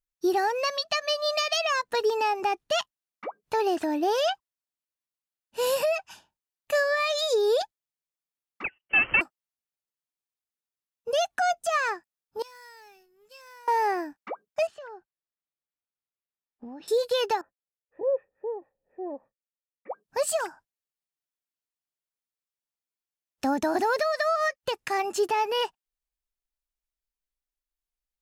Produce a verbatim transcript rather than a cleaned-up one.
いろんな見た目になれるアプリなんだって。どれどれ？ふふ、かわいい？猫ちゃん。にゃーにゃー。よいしょ。おひげだ。ふふふ。よいしょ。ドドドドドーって感じだね。